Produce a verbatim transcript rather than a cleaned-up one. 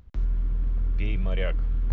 пей моряк